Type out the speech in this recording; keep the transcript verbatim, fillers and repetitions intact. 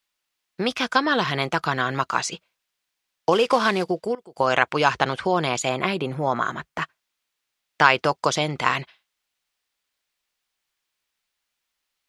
Mikä kamala hänen takanaan makasi? Olikohan joku kulkukoira pujahtanut huoneeseen äidin huomaamatta? Tai tokko sentään.